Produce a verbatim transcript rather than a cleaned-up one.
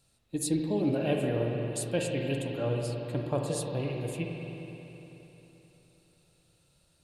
It's important that everyone, especially little guys, can participate in the future.